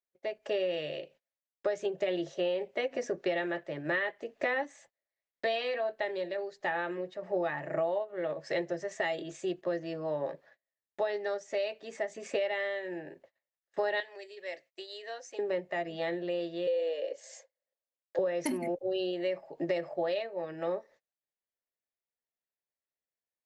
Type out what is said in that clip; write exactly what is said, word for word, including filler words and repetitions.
gente que, pues, inteligente, que supiera matemáticas, pero también le gustaba mucho jugar Roblox. Entonces ahí sí, pues digo, pues no sé, quizás hicieran, fueran muy divertidos, inventarían leyes, pues muy de, ju- de juego, ¿no?